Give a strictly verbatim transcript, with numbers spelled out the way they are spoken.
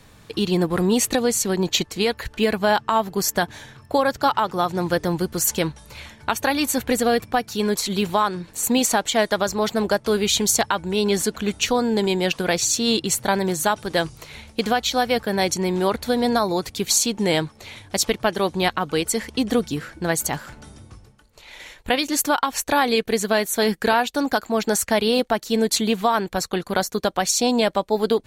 Ирина Бурмистрова. Сегодня четверг, первое августа. Коротко о главном в этом выпуске. Австралийцев призывают покинуть Ливан. СМИ сообщают о возможном готовящемся обмене заключенными между Россией и странами Запада. И два человека найдены мертвыми на лодке в Сиднее. А теперь подробнее об этих и других новостях. Правительство Австралии призывает своих граждан как можно скорее покинуть Ливан, поскольку растут опасения по поводу